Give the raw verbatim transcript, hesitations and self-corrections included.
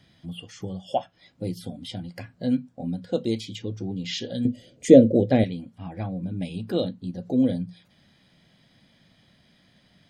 我们所说的话，为此我们向你感恩。我们特别祈求主你施恩眷顾带领啊，让我们每一个你的工人